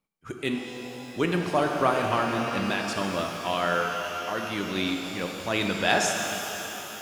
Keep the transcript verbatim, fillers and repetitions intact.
In Wyndham Clark, Brian Harman, and Max Homa are arguably, you know, playing the best.